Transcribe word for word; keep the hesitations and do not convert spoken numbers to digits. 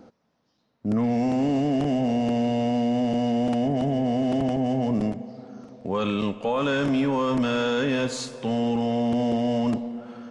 نون والقلم وما يسطرون